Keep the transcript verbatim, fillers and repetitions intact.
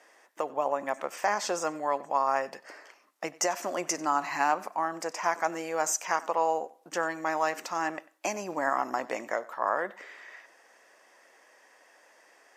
the welling up of fascism worldwide. I definitely did not have armed attack on the U S Capitol during my lifetime anywhere on my bingo card.